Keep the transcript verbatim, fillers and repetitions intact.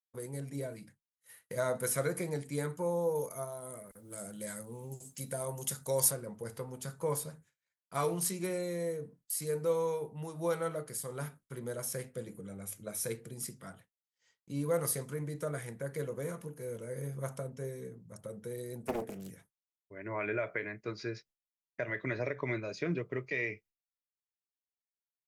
ve en el día a día. Eh, A pesar de que en el tiempo ah, la- le han quitado muchas cosas, le han puesto muchas cosas, aún sigue siendo muy buena lo que son las primeras seis películas, las, las seis principales. Y bueno, siempre invito a la gente a que lo vea porque de verdad es bastante, bastante entretenida. Bueno, vale la pena entonces quedarme con esa recomendación. Yo creo que